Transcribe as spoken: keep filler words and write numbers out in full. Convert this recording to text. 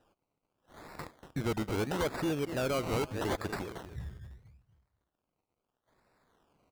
Über die Gründe der Vier wird leider selten diskutiert.